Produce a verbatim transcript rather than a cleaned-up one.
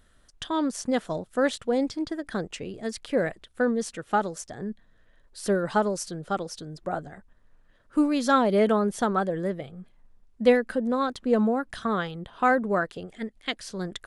Tom Sniffle first went into the country as curate for Mister Fuddleston, Sir Huddleston Fuddleston's brother, who resided on some other living. There could not be a more kind, hard-working, and excellent